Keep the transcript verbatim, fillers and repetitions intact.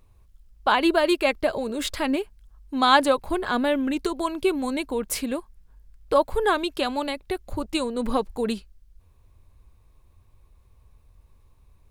পারিবারিক একটা অনুষ্ঠানে মা যখন আমার মৃত বোনকে মনে করছিল, তখন আমি কেমন একটা ক্ষতি অনুভব করি।